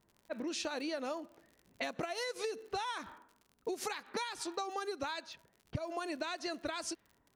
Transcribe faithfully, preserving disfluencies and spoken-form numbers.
é bruxaria, não. É para evitar o fracasso da humanidade, que a humanidade entrasse